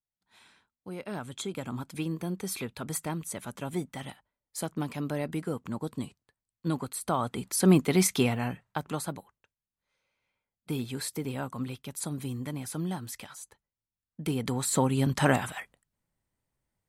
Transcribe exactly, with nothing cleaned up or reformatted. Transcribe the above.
Och är övertygad om att vinden till slut har bestämt sig för att dra vidare så att man kan börja bygga upp något nytt, något stadigt som inte riskerar att blåsa bort. Det är just i det ögonblicket som vinden är som lömskast. Det är då sorgen tar över.